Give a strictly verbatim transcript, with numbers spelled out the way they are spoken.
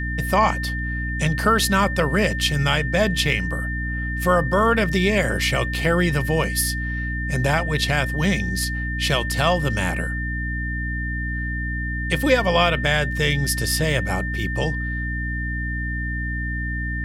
thought, and curse not the rich in thy bedchamber. For a bird of the air shall carry the voice, and that which hath wings shall tell the matter. If we have a lot of bad things to say about people,